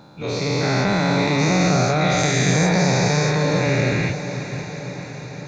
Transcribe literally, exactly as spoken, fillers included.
Los